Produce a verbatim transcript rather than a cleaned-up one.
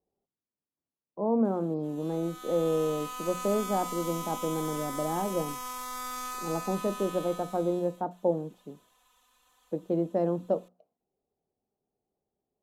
Ô, meu amigo, mas eh, se você já apresentar para Ana Maria Braga, ela com certeza vai estar fazendo essa ponte, porque eles eram tão,